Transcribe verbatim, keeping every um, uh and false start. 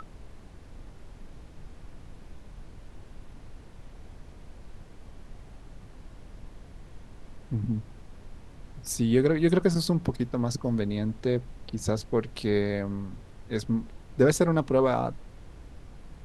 Ujú. Sí, yo creo, yo creo que eso es un poquito más conveniente, quizás porque mm, es, m- debe ser una prueba